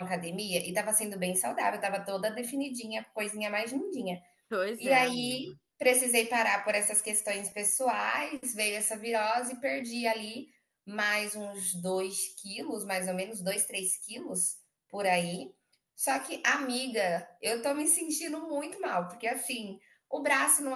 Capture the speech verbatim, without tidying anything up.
academia e tava sendo bem saudável, tava toda definidinha, coisinha mais lindinha. Pois e é. aí, precisei parar por essas questões pessoais, veio essa virose e perdi ali mais uns dois quilos, mais ou menos, dois, três quilos por aí. Só que, amiga, eu tô me sentindo muito mal, porque assim, o braço não